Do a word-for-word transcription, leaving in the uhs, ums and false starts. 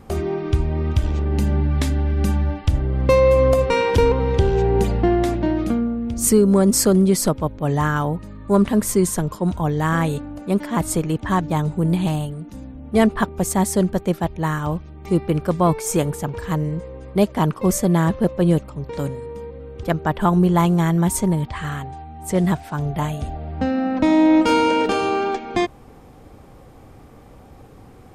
สื่อมวลชนอยู่สปป.ลาวรวมทั้งสื่อสังคมออนไลน์ยังขาดเสรีภาพอย่างหุนแหงย้อนพรรคประชาชนปฏิวัติลาวถือเป็นกระบอกเสียงสำคัญในการโฆษณาเพื่อประโยชน์ของตนจำปาทองมีรายงานมาเสนอทานเชิญรับฟังได้